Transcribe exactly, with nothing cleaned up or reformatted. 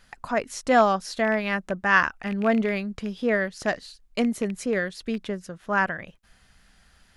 quite still, staring at the bat, and wondering to hear such insincere speeches of flattery.